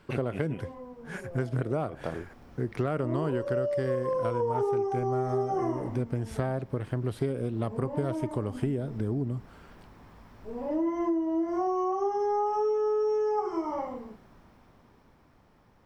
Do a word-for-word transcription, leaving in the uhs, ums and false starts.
a la gente. Es verdad. Total. Claro, no, yo creo que además el tema de pensar, por ejemplo, sí, la propia psicología de uno.